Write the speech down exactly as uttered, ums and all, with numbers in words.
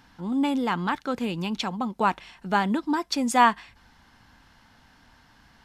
nên làm mát cơ thể nhanh chóng bằng quạt và nước mát trên da.